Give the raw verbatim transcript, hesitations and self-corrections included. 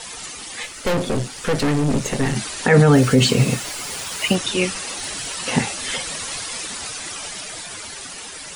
Thank you for joining me today. I really appreciate it. Thank you. Okay.